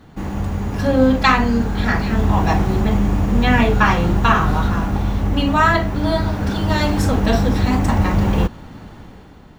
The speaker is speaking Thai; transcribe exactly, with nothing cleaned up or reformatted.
คือการหาทางออกแบบนี้มันง่ายไปหรือเปล่าอะคะมินว่าเรื่องที่ง่ายที่สุดก็คือแค่จัดการตัวเอง